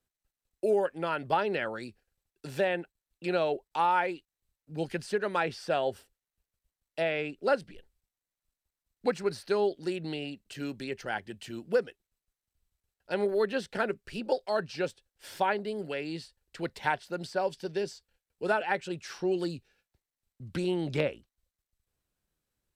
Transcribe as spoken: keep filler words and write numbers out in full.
or non-binary, then, you know, I will consider myself a lesbian, which would still lead me to be attracted to women. I mean, we're just kind of, people are just finding ways to attach themselves to this without actually truly being gay.